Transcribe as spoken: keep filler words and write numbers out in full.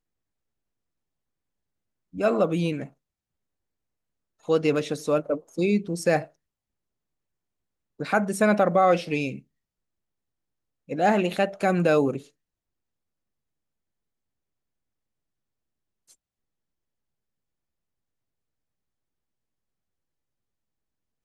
يلا بينا. خد يا باشا، السؤال ده بسيط وسهل. لحد سنة أربعة وعشرين الأهلي خد كام دوري؟